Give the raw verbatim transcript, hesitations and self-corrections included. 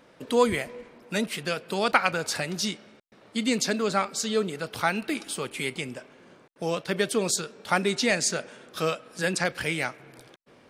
多远，能取得多大的成绩，一定程度上是由你的团队所决定的。我特别重视团队建设和人才培养。